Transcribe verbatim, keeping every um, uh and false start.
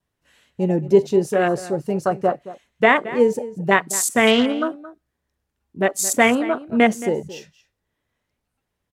you know, ditches us or things like that. That is that same, that same message